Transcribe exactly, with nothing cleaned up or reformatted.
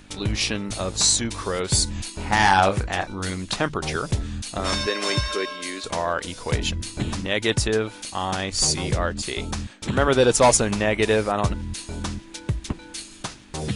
solution of sucrose have at room temperature, um, then we could use our equation. Negative I C R T. Remember that it's also negative. I don't